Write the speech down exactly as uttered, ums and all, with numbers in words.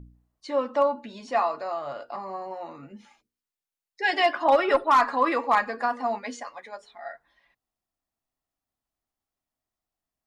就都比较的，嗯，对对，口语化，口语化。就刚才我没想到这个词儿。